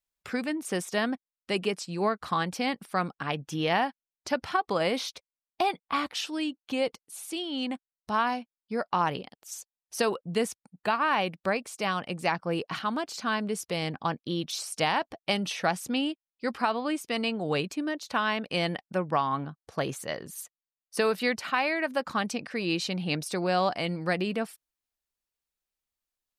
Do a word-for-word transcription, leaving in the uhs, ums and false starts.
proven system that gets your content from idea to published and actually get seen by your audience. So this guide breaks down exactly how much time to spend on each step. And trust me, you're probably spending way too much time in the wrong places. So if you're tired of the content creation hamster wheel and ready to